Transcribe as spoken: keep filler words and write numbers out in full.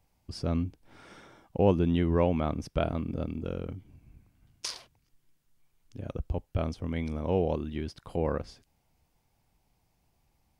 and all the new romance band and uh, yeah, the pop bands from England all used chorus.